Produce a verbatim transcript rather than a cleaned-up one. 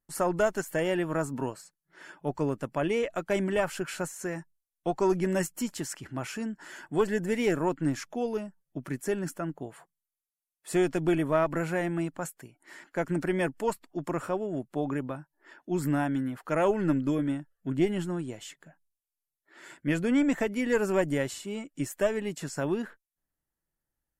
солдаты стояли вразброс. Около тополей, окаймлявших шоссе, около гимнастических машин, возле дверей ротной школы, у прицельных станков. Все это были воображаемые посты, как, например, пост у порохового погреба, у знамени, в караульном доме, у денежного ящика. Между ними ходили разводящие и ставили часовых